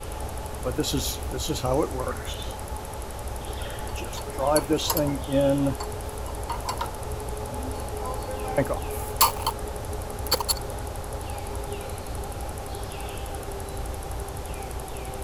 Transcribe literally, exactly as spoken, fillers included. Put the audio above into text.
But this is this is how it works. Just drive this thing in, crank off.